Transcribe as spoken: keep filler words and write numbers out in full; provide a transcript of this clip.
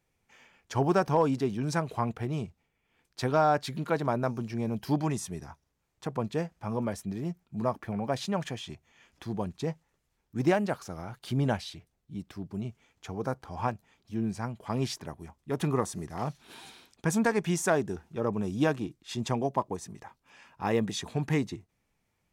저보다 더 이제 윤상 광팬이 제가 지금까지 만난 분 중에는 두 분 있습니다. 첫 번째, 방금 말씀드린 문학평론가 신영철 씨. 두 번째, 위대한 작사가 김이나 씨. 이 두 분이 저보다 더한 윤상 광이시더라고요. 여튼 그렇습니다. 배순탁의 비사이드, 여러분의 이야기 신청곡 받고 있습니다. 아이엠비씨 홈페이지